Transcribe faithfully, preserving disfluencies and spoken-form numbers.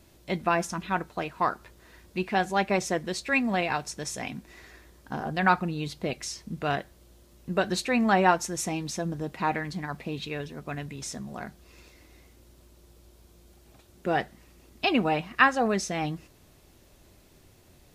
advice on how to play harp. Because, like I said, the string layout's the same. Uh, they're not going to use picks, but but the string layout's the same. Some of the patterns and arpeggios are going to be similar. But anyway, as I was saying,